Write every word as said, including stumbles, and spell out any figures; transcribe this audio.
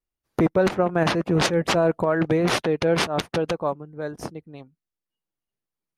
People from Massachusetts are called Bay Staters after the Commonwealth's nickname.